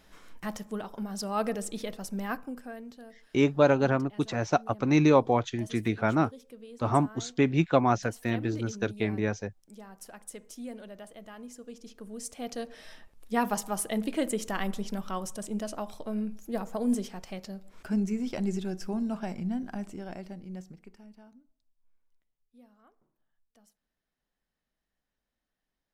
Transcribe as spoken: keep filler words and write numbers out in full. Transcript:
hatte wohl auch immer Sorge, dass ich etwas merken könnte. एक बार अगर हमें कुछ ऐसा अपने लिए अपॉर्चुनिटी दिखा ना तो हम उस पे भी कमा सकते हैं बिजनेस करके इंडिया से. Ja, zu akzeptieren oder dass er da nicht so richtig gewusst hätte, ja, was, was entwickelt sich da eigentlich noch raus, dass ihn das auch ähm, ja, verunsichert hätte. Können Sie sich an die Situation noch erinnern, als Ihre Eltern Ihnen das mitgeteilt haben? Ja.